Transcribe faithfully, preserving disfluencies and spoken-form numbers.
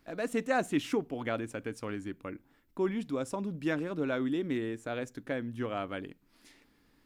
Eh ben, c'était assez chaud pour garder sa tête sur les épaules. Coluche doit sans doute bien rire de là où il est, mais ça reste quand même dur à avaler.